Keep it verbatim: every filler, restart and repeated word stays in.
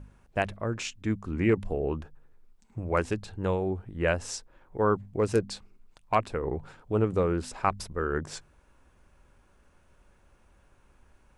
That Archduke Leopold, was it no, yes, or was it Otto, one of those Habsburgs?